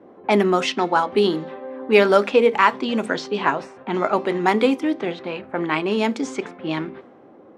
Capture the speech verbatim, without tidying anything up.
and emotional well-being. We are located at the University House, and we're open Monday through Thursday from nine a m to six p m